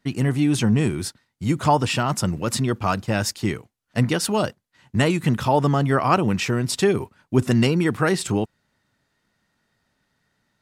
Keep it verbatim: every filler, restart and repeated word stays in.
interviews, or news, you call the shots on what's in your podcast queue. And guess what? Now you can call them on your auto insurance too with the Name Your Price tool.